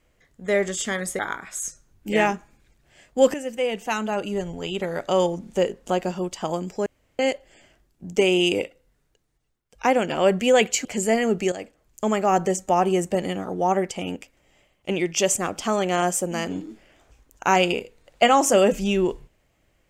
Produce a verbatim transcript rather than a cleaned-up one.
they're just trying to save ass. Yeah. yeah. Well, because if they had found out even later, oh, that like a hotel employee did it, they, I don't know, it'd be like, because then it would be like, oh my God, this body has been in our water tank and you're just now telling us. And then mm-hmm. I, and also if you,